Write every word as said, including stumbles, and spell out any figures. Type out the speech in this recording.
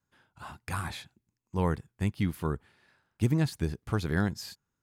Oh, gosh, Lord, thank you for giving us the perseverance